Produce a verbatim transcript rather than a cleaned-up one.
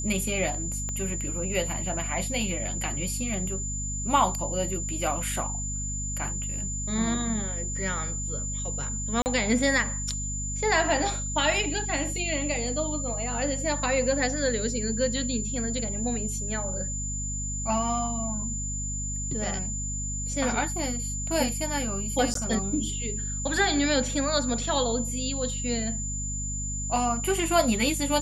那些人，就是比如说乐坛上面还是那些人，感觉新人就冒头的就比较少，感觉。嗯，这样子，好吧。反正我感觉现在。现在反正华语歌坛新人感觉都不怎么样，而且现在华语歌坛甚至流行的歌，就你听了就感觉莫名其妙的。哦，对，现在、啊、而且对现在有一些可能去，我不知道你有没有听那个什么跳楼机，我去。哦，就是说你的意思说